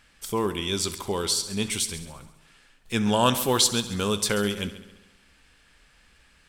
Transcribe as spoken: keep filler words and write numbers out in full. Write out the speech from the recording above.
Authority is, of course, an interesting one. In law enforcement, military, and